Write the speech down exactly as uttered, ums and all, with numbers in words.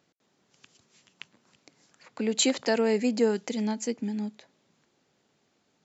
включи второе видео тринадцать минут